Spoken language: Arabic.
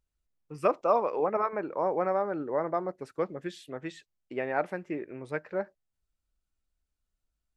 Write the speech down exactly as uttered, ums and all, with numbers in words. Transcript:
بالظبط اه. وانا بعمل اه وانا بعمل وانا بعمل تاسكات، مفيش مفيش يعني عارفه انت المذاكره.